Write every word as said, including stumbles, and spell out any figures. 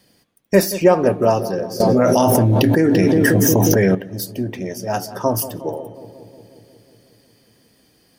His younger brothers were often deputed to fulfill his duties as constable.